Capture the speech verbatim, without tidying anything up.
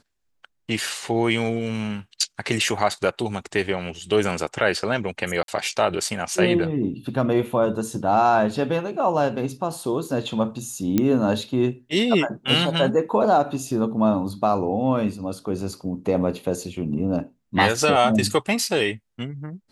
E foi um aquele churrasco da turma que teve há uns dois anos atrás, você lembra? Um que é meio afastado assim na saída? E fica meio fora da cidade. É bem legal lá, é bem espaçoso, né? Tinha uma piscina, acho que E deixa eu até uhum, decorar a piscina com uma- uns balões, umas coisas com tema de festa junina, maçã. exato, isso que eu pensei. Uhum.